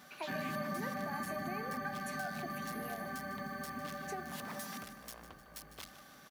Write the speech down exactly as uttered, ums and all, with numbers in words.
And then on the bus and then on top of here. So